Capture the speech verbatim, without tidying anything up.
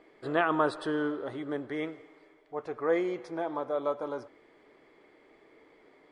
ni'mas to a human being. What a great ni'mah that Allah Ta'ala has